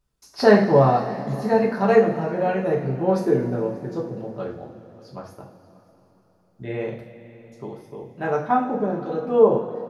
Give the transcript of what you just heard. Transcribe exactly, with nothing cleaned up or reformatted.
ちっちゃい子はいきなり辛いの食べられないけどどうしてるんだろうってちょっと思ったりもしました。で、そうそう。なんか韓国なんかだと、